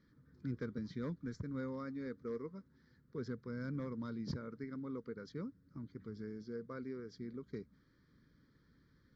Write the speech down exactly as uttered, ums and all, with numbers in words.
intervención, con este nuevo año de prórroga, pues se pueda normalizar, digamos, la operación, aunque pues es válido decirlo que